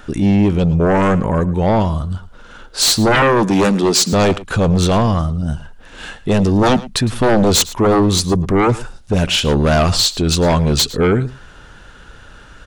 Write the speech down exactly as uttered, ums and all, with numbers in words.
eve and morn are gone. Slow the endless night comes on, and late to fullness grows the birth that shall last as long as earth.